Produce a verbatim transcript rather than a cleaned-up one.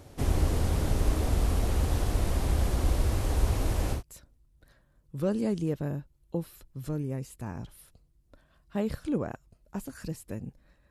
Wil jy lewe of wil jy sterf? Hy glo, as 'n Christen,